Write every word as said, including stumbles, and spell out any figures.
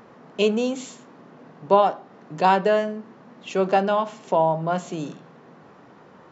Ines bought Garden Stroganoff For Mercy